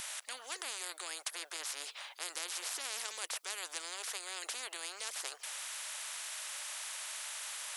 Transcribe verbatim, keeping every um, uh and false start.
No wonder you're going to be busy. And as you say, how much better than loafing around here doing nothing.